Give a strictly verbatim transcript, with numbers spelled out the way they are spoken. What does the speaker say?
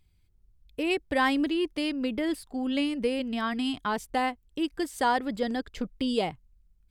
एह् प्राइमरी ते मिडल स्कूलें दे ञ्याणें आस्तै इक सार्वजनक छुट्टी ऐ।